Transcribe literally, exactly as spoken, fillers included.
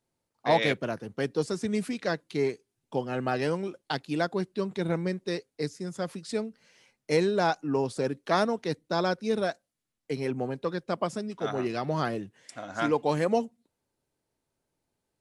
Ok, eh, espérate. Pues entonces significa que con Armageddon, aquí la cuestión que realmente es ciencia ficción es la, lo cercano que está a la Tierra en el momento que está pasando y cómo ajá. llegamos a él. Ajá. Si lo cogemos